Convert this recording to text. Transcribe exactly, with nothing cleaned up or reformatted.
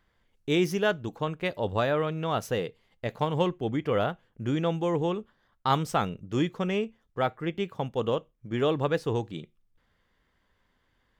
এই জিলাত দুখনকে অভয়াৰণ্য আছে, এখন হ'ল পবিতৰা, দুই নম্বৰ হ'ল আমচাং, দুইখনেই প্ৰাকৃতিক সম্পদত বিৰলভাৱে চহকী।